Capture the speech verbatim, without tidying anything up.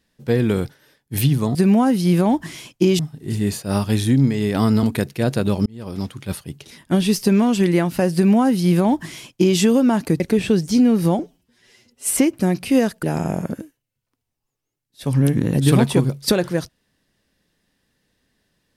s'appelle Vivant. De moi, Vivant. Et, et ça résume et un an quatre quatre à dormir dans toute l'Afrique. Justement, je l'ai en face de moi, Vivant, et je remarque quelque chose d'innovant. C'est un Q R là, sur, le, la, sur, la couver- sur la couverture.